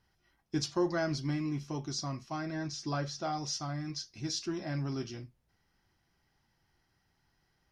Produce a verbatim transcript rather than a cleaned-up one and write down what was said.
Its programs mainly focus on finance, lifestyle, science, history, and religion.